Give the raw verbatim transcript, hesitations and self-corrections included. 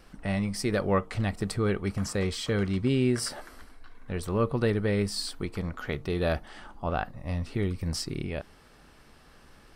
And you can see that we're connected to it. We can say show D Bs. There's the local database. We can create data, all that. And here you can see uh,